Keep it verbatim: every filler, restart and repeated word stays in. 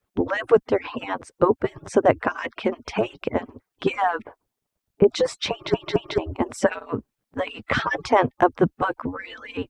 live with their hands open so that God can take and give. It just changing, changing. And so the content of the book really